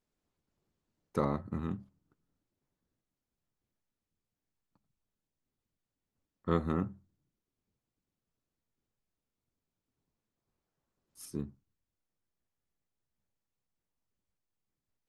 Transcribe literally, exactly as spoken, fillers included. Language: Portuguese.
Tá. Aham. Aham. Sim.